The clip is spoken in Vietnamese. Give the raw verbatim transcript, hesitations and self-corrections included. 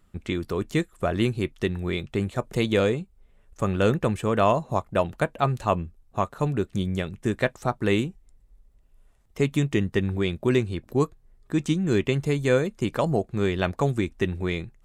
triệu tổ chức và liên hiệp tình nguyện trên khắp thế giới. Phần lớn trong số đó hoạt động cách âm thầm hoặc không được nhìn nhận tư cách pháp lý. Theo chương trình tình nguyện của Liên Hiệp Quốc, cứ chín người trên thế giới thì có một người làm công việc tình nguyện,